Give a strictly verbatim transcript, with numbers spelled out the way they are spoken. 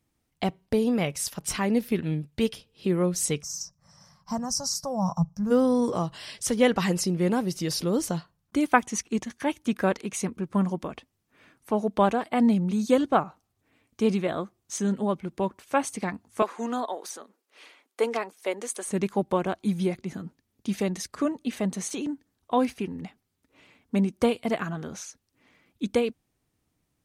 er Baymax fra tegnefilmen Big Hero seks. Han er så stor og blød, og så hjælper han sine venner, hvis de har slået sig. Det er faktisk et rigtig godt eksempel på en robot. For robotter er nemlig hjælpere. Det har de været, siden ordet blev brugt første gang for hundrede år siden. Dengang fandtes der slet ikke robotter i virkeligheden. De fandtes kun i fantasien og i filmene. Men i dag er det anderledes. I dag